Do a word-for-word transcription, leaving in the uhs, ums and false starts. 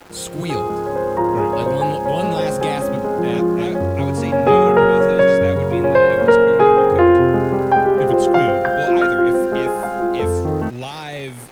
squealed. Right. Like one one last gasp, but uh, I, I would say no to both of those, because that would mean that it was clearly undercooked. If it squealed. Well, either. If, if, if live